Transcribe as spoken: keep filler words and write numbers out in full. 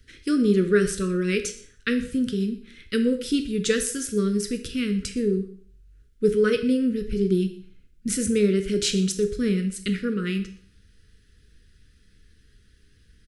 You'll need a rest, all right, I'm thinking, and we'll keep you just as long as we can, too." With lightning rapidity, Missus Meredith had changed their plans in her mind.